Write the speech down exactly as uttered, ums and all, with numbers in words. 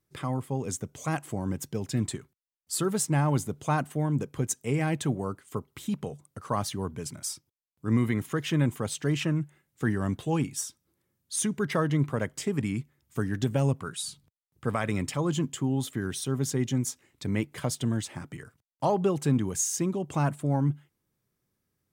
powerful as the platform it's built into. ServiceNow is the platform that puts A I to work for people across your business, removing friction and frustration for your employees, supercharging productivity for your developers, providing intelligent tools for your service agents to make customers happier, all built into a single platform